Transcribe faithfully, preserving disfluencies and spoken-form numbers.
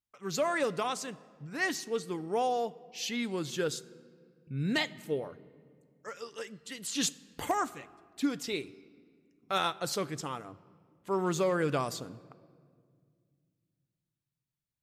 Rosario Dawson, this was the role she was just meant for. It's just perfect to a T. Uh, Ahsoka Tano for Rosario Dawson.